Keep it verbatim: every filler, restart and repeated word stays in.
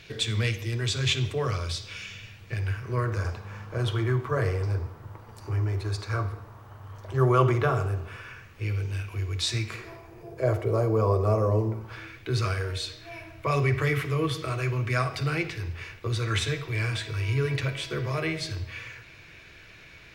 to make the intercession for us. And Lord, that as we do pray, and then we may just have your will be done, and even that we would seek after thy will and not our own desires. Father, we pray for those not able to be out tonight and those that are sick. We ask that a healing touch their bodies, and